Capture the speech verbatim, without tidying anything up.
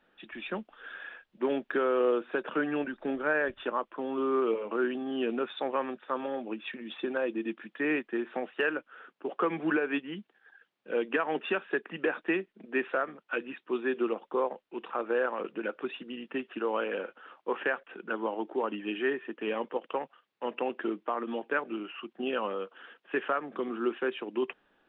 Constitution. Donc euh, cette réunion du Congrès, qui rappelons-le, réunit neuf cent vingt-cinq membres issus du Sénat et des députés, était essentielle pour, comme vous l'avez dit, euh, garantir cette liberté des femmes à disposer de leur corps au travers de la possibilité qu'il aurait euh, offerte d'avoir recours à l'I V G. C'était important en tant que parlementaire de soutenir euh, ces femmes, comme je le fais sur d'autres